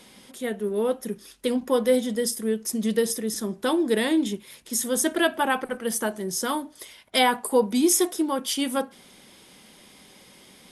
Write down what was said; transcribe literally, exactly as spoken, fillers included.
que é do outro tem um poder de, destrui de destruição tão grande que, se você parar para prestar atenção, é a cobiça que motiva